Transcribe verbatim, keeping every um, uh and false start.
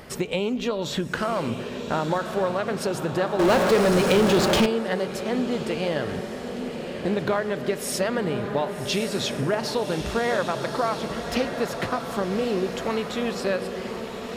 It's the angels who come. Uh, Mark four eleven says the devil left him and the angels came and attended to him. In the Garden of Gethsemane, while Jesus wrestled in prayer about the cross, take this cup from me, Luke twenty-two says,